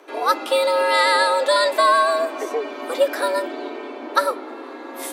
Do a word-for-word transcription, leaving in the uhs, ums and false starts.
Walking around on those, what do you call them? Oh.